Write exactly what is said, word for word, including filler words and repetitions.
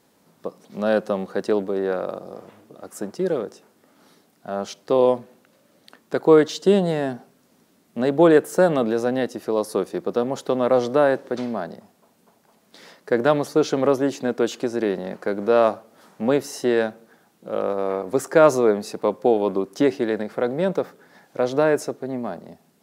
на этом хотел бы я акцентировать, что такое чтение наиболее ценно для занятий философией, потому что оно рождает понимание. Когда мы слышим различные точки зрения, когда мы все э, высказываемся по поводу тех или иных фрагментов, рождается понимание.